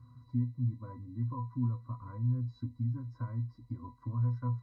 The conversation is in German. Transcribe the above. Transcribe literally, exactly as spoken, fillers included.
profitierten die beiden Liverpooler Vereine zu dieser Zeit ihre Vorherrschaft